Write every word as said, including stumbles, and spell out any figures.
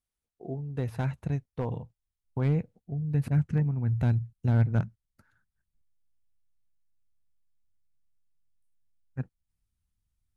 Un desastre todo. Fue un desastre monumental, la verdad.